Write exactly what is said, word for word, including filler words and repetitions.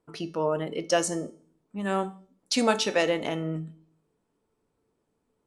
people, and it, it doesn't, you know, too much of it, and, and